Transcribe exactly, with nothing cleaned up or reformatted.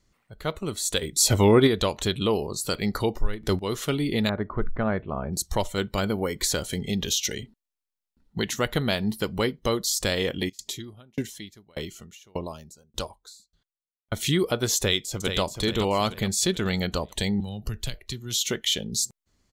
A couple of states have already adopted laws that incorporate the woefully inadequate guidelines proffered by the wake-surfing industry, which recommend that wake boats stay at least two hundred feet away from shorelines and docks. A few other states have adopted or are considering adopting more protective restrictions